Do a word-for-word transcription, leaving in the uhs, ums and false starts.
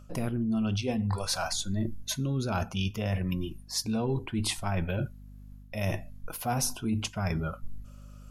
Nella terminologia anglosassone sono usati i termini slow twitch fiber e fast twitch fiber.